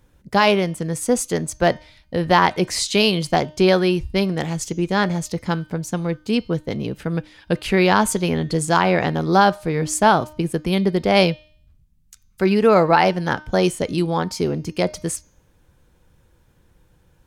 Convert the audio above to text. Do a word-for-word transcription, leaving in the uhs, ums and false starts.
guidance and assistance, but that exchange, that daily thing that has to be done has to come from somewhere deep within you, from a curiosity and a desire and a love for yourself. Because at the end of the day, for you to arrive in that place that you want to, and to get to this